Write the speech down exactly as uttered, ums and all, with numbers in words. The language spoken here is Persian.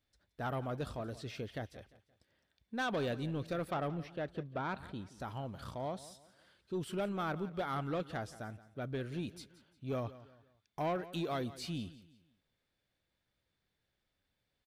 درآمد خالص شرکته. نباید این نکته رو فراموش کرد که برخی سهام خاص که اصولاً مربوط به املاک هستند و به ریت یا آر ای آی تی